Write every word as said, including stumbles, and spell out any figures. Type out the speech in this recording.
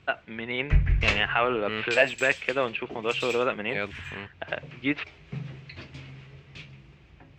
منين يعني هحاول فلاش باك كده ونشوف موضوع الشغل بدأ منين. يلا. جيت